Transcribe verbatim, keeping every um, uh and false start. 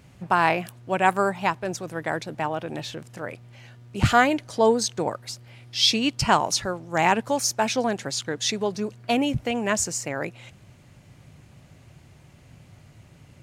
by whatever happens with regard to ballot initiative three. Behind closed doors, she tells her radical special interest groups she will do anything necessary